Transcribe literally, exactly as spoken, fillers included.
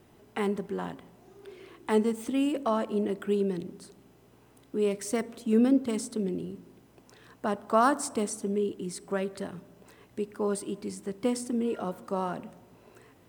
and the blood. And the three are in agreement. We accept human testimony, but God's testimony is greater because it is the testimony of God.